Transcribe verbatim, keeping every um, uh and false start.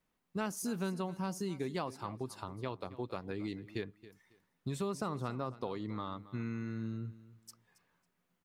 那四分钟它是一个要长不长要短不短的一个影片，你说上传到抖音吗？嗯，